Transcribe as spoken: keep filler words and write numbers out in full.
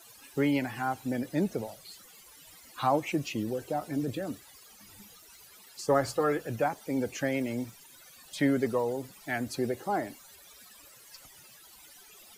three and a half minute intervals. How should she work out in the gym? So I started adapting the training to the goal and to the client.